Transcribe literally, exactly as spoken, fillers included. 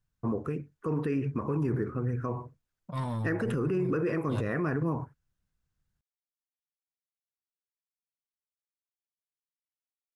một cái công ty mà có nhiều việc hơn hay không. Ờ, Em cứ thử đi, bởi vì em còn dạ, trẻ mà đúng không?